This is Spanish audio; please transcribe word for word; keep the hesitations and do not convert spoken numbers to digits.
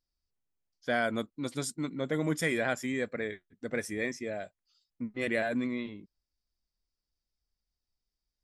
O sea, no, no, no, no tengo muchas ideas así de, pre- de presidencia, ni, haría- ni,